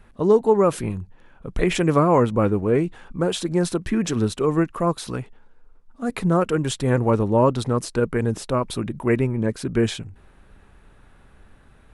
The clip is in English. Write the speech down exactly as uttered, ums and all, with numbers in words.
A local ruffian, a patient of ours, by the way, matched against a pugilist over at Croxley. I cannot understand why the law does not step in and stop so degrading an exhibition.